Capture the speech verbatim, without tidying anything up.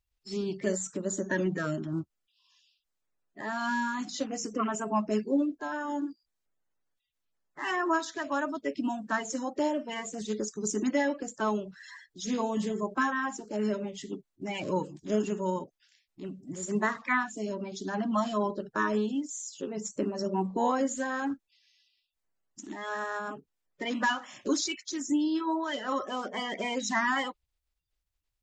dicas que você está me dando. Ah, deixa eu ver se eu tenho mais alguma pergunta. É, eu acho que agora eu vou ter que montar esse roteiro, ver essas dicas que você me deu, questão de onde eu vou parar, se eu quero realmente, né, ou de onde eu vou em- desembarcar, se é realmente na Alemanha ou outro país. Deixa eu ver se tem mais alguma coisa. Ah, trem bala. O ticketzinho eu, eu- é, é já